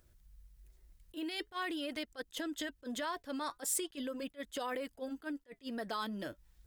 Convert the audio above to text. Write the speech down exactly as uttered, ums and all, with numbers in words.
इ'नें प्हाड़ियें दे पच्छम च पंजाह् थमां अस्सी किलोमीटर चौड़े कोंकण तटी मैदान न।